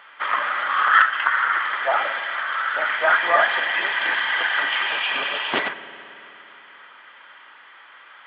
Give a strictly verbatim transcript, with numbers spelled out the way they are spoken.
That's why I said,